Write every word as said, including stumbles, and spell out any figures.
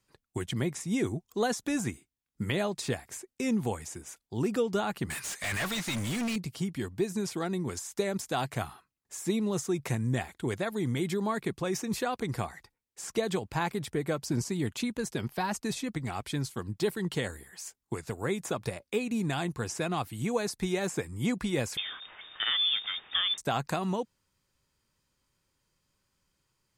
which makes you less busy. Mail checks, invoices, legal documents, and everything you need to keep your business running with Stamps dot com. Seamlessly connect with every major marketplace and shopping cart. Schedule package pickups and see your cheapest and fastest shipping options from different carriers, with rates up to eighty-nine percent off U S P S and U P S dot com mobile.